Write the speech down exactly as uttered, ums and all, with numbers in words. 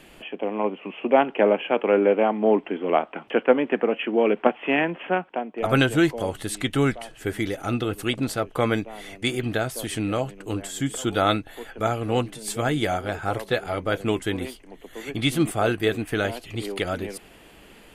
tra Nord e Sud Sudan, che ha lasciato l'L R A molto isolata. Certamente però ci vuole pazienza. Aber natürlich braucht es Geduld. Für viele andere Friedensabkommen, wie eben das zwischen Nord- und Südsudan, waren rund zwei Jahre harte Arbeit notwendig. In diesem Fall werden vielleicht nicht gerade